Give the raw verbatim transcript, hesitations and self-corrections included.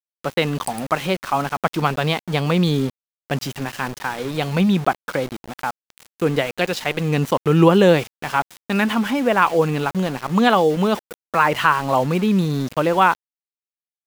เปอร์เซ็นต์ของประเทศเขานะครับปัจจุบันตอนนี้ยังไม่มีบัญชีธนาคารใช้ยังไม่มีบัตรเครดิตนะครับส่วนใหญ่ก็จะใช้เป็นเงินสดล้วนๆเลยนะครับดังนั้นทำให้เวลาโอนเงินรับเงินนะครับเมื่อเราเมื่อปลายทางเราไม่ได้มีเขาเรียกว่า